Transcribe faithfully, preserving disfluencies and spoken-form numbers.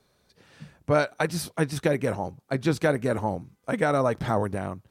But I just I just got to get home. I just got to get home. I got to like power down.